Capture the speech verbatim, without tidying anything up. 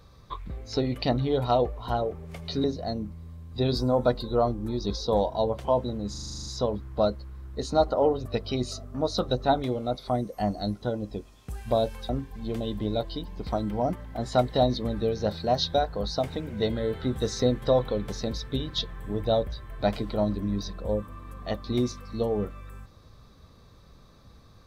So you can hear how how clear, and there's no background music, so our problem is solved. But it's not always the case. Most of the time you will not find an alternative, but um, you may be lucky to find one. And sometimes when there is a flashback or something, they may repeat the same talk or the same speech without background music, or at least lower.